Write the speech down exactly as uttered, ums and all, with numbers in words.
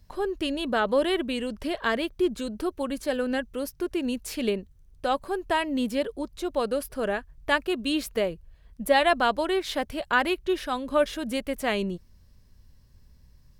যখন তিনি বাবরের বিরুদ্ধে আরেকটি যুদ্ধ পরিচালনার প্রস্তুতি নিচ্ছিলেন, তখন তাঁর নিজের উচ্চপদস্থরা তাঁকে বিষ দেয়, যারা বাবরের সাথে আরেকটি সংঘর্ষ যেতে চায়নি।